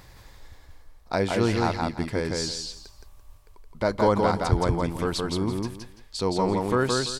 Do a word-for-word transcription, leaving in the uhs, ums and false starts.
I was really, I was really happy, happy because, because back going, going back, back to when, when we first moved, moved so when, when we first